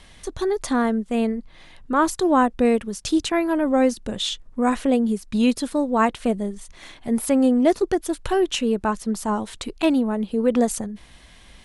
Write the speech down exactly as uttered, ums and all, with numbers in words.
Once upon a time, then, Master Whitebird was teetering on a rose bush, ruffling his beautiful white feathers and singing little bits of poetry about himself to anyone who would listen.